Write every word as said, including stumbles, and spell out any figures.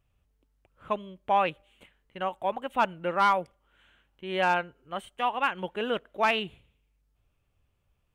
không point thì nó có một cái phần draw thì uh, nó sẽ cho các bạn một cái lượt quay